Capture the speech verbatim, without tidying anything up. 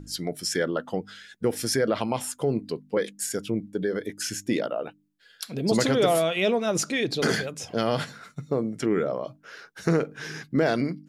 som officiella, det officiella Hamas-kontot på X. Jag tror inte det existerar. Det måste du göra. F- Elon älskar ju yttrandefrihet. Ja, det tror jag va. Men